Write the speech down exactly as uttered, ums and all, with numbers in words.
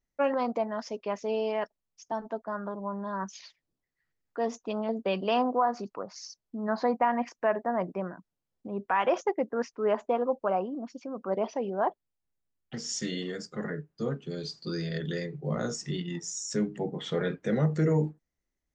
Realmente no sé qué hacer. Están tocando algunas cuestiones de lenguas y pues no soy tan experta en el tema. Me parece que tú estudiaste algo por ahí, no sé si me podrías ayudar. Sí, es correcto. Yo estudié lenguas y sé un poco sobre el tema, pero